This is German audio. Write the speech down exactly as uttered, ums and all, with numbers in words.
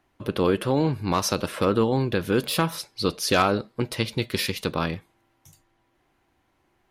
Bedeutung maß er der Förderung der Wirtschafts-, Sozial- und Technikgeschichte bei.